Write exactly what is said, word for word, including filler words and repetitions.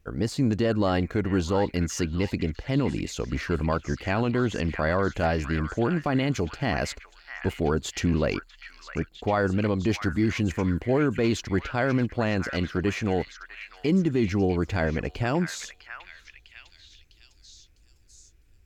or missing the deadline could result in significant penalties, so be sure to mark your calendars and prioritize the important financial task before it's too late. Required minimum distributions from employer-based retirement plans and traditional individual retirement accounts